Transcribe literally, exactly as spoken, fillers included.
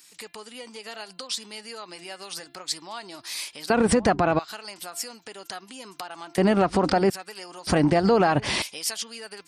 que podrían llegar al dos coma cinco a mediados del próximo año. Es la receta para bajar la inflación, pero también para mantener la fortaleza del euro frente al dólar. Esa subida del